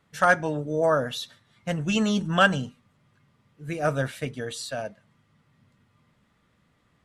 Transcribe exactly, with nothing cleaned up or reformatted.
tribal wars, and we need money, the other figures said.